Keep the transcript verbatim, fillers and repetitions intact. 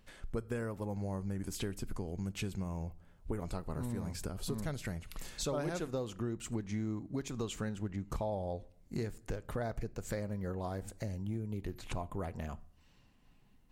but they're a little more of maybe the stereotypical machismo. We don't talk about our mm. feeling stuff, so mm. it's kind of strange. So, but which have, of those groups would you? Which of those friends would you call if the crap hit the fan in your life and you needed to talk right now?